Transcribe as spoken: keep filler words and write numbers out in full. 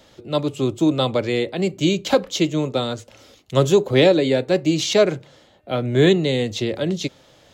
number two two number re ani di khap chejung da ngajo khoya la ya da di shar mön ne je ani